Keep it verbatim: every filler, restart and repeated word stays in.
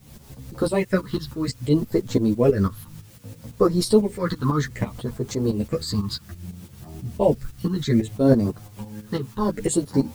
because I felt his voice didn't fit Jimmy well enough. But he still afforded the motion capture for Jimmy in the cutscenes. Bob in The Gym is Burning. Now, Bob isn't the